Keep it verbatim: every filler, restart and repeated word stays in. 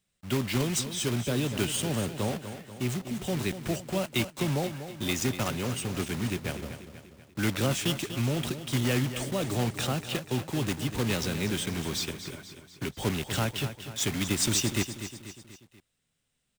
Dow Jones sur une période de cent vingt ans et vous comprendrez pourquoi et comment les épargnants sont devenus des perdants. Le graphique montre qu'il y a eu trois grands cracks au cours des dix premières années de ce nouveau siècle. Le premier crack, celui des sociétés.